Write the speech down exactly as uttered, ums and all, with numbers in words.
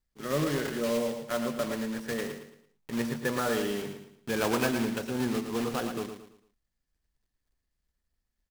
Luego yo, yo ando también en ese, en ese tema de, de la buena alimentación y los buenos hábitos.